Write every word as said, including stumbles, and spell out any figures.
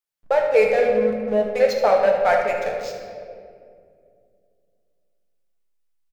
but later used more paste powder cartridges.